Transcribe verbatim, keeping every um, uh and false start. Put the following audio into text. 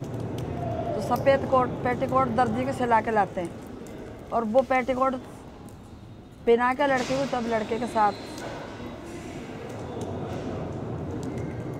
तो सफ़ेद coat petticoat दर्जी के सिला के लाते हैं और वो पेटीकोट पहना के लड़के को तब लड़के के साथ